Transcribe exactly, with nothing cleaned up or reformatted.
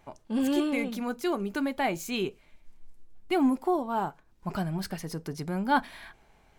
好きっていう気持ちを認めたいし、でも向こうはわかんない、もしかしたらちょっと自分が